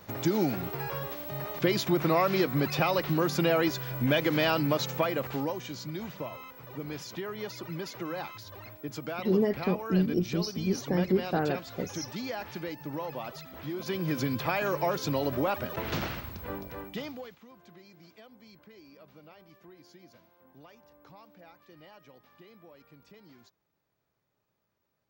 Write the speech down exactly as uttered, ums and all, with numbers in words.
doom. Faced with an army of metallic mercenaries, Mega Man must fight a ferocious new foe, the mysterious Mister X. It's a battle of power and agility as Mega Man attempts to deactivate the robots using his entire arsenal of weapons. Game Boy proved to be the M V P of the ninety-three season. Light, compact, and agile, Game Boy continues